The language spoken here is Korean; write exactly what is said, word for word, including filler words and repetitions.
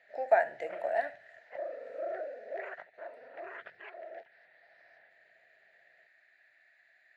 복구가 안 된 거야?